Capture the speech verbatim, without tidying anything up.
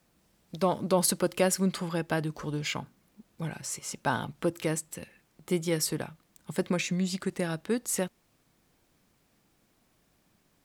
dans, dans ce podcast, vous ne trouverez pas de cours de chant. Voilà, c'est, c'est pas un podcast dédié à cela. En fait, moi, je suis musicothérapeute, certes.